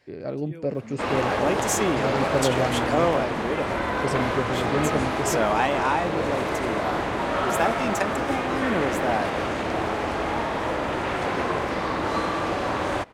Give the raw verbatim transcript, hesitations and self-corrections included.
Algún perro chusco. I'd like to see algún perro random. Oh, I agree with that. So I, I would like to. Uh, is that the intent of that line, or is that?